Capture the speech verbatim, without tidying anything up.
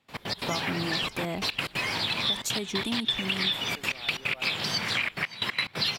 اتفاق میفته و چجوری میتونیم